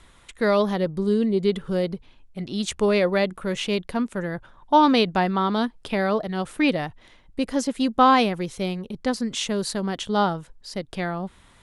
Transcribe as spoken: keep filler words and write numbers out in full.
Each girl had a blue knitted hood, and each boy a red crocheted comforter, all made by Mama, Carol, and Elfrida, because if you buy everything, it doesn't show so much love, said Carol.